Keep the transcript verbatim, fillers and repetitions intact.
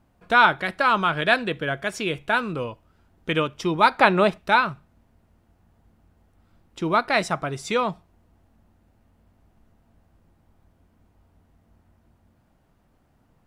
Está, acá estaba más grande, pero acá sigue estando. Pero Chewbacca no está. Chewbacca desapareció.